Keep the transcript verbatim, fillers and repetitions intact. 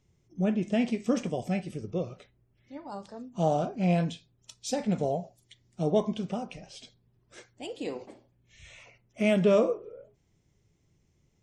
Wendy, thank you. First of all, thank you for the book. You're welcome. Uh, and second of all, uh, welcome to the podcast. Thank you. And uh,